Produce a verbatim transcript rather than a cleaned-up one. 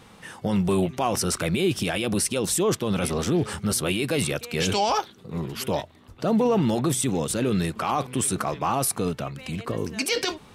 Он бы упал со скамейки, а я бы съел все, что он разложил на своей газетке. Что? Что? Там было много всего. Соленые кактусы, колбаска, там килька. Где ты